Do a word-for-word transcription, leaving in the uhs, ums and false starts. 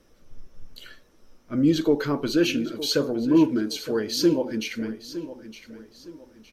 A musical composition of several movements for a single instrument.